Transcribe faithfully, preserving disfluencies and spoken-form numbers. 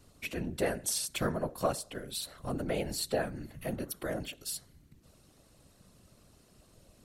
in dense terminal clusters on the main stem and its branches.